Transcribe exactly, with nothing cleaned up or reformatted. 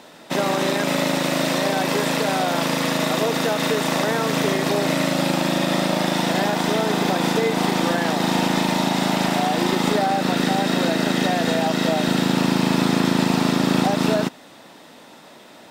Going in, and I just uh, I hooked up this ground cable, and that's running to my station ground. Uh, you can see I have my conduit. I took that out, but that's that.